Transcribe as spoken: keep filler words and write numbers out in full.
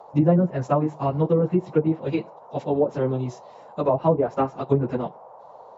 Designers and stylists are notoriously secretive ahead of award ceremonies about how their stars are going to turn out.